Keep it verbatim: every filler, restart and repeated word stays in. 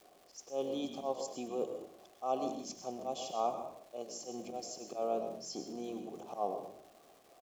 Stanley Toft Stewart, Ali Iskandar Shah and Sandrasegaran Sidney Woodhull.